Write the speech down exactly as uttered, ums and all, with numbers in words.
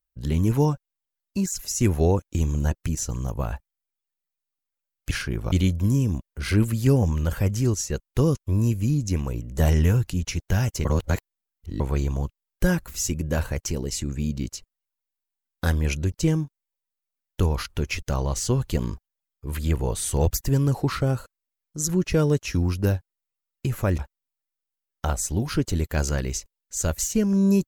для него из всего им написанного. Перед ним живьем находился тот невидимый, далекий читатель, которого ему так всегда хотелось увидеть. А между тем, то, что читал Осокин, в его собственных ушах звучало чуждо и фальшиво, а слушатели казались совсем не